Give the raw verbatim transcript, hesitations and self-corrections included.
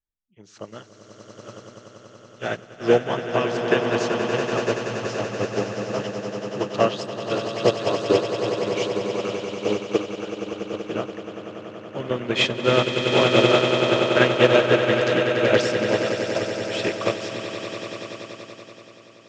insana. Yani roman tarzı demesem de ya da demesem de bu aralar bu tarz kitapları çok fazla oluşturuyorum filan. Onun dışında bu aralar ben genelde bilgi dersinde bir şey kalsın.